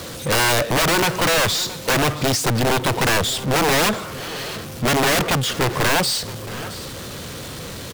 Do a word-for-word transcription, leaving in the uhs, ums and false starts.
É, o Arena Cross é uma pista de motocross menor, menor que a do Supercross,